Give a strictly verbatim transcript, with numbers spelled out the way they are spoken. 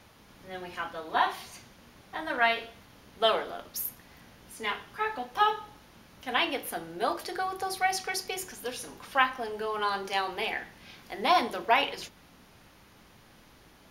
And then we have the left and the right lower lobes. Snap, crackle, pop. Can I get some milk to go with those Rice Krispies? Because there's some crackling going on down there. And then the right is